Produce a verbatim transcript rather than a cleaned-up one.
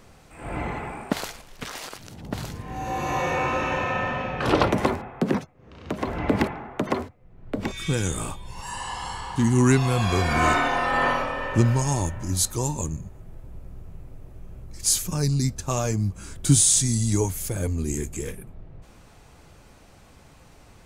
Clara, do you remember me? The mob is gone. It's finally time to see your family again.